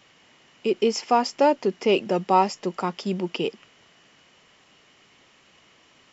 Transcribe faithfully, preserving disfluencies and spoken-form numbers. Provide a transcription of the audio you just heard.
it is faster to take the bus to Kaki Bukit